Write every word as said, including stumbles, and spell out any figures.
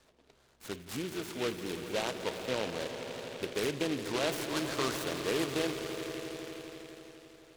So Jesus was the exact fulfillment that they had been dress rehearsing. They had been